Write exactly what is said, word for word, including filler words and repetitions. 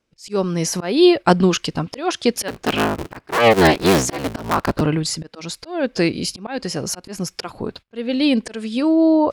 съемные свои, однушки, там, трешки, центр, окраина, и взяли дома, которые люди себе тоже стоят, и, и снимают, и, соответственно, страхуют. Провели интервью,